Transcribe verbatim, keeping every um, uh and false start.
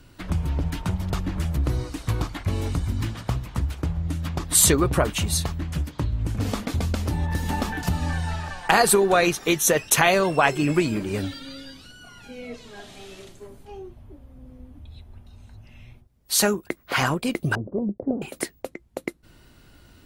Sue approaches. As always, it's a tail-wagging reunion. So, how did Mabel do it?